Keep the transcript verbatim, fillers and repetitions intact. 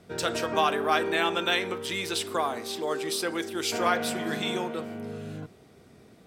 Touch her body right now in the name of Jesus Christ. Lord, you said with your stripes we are healed.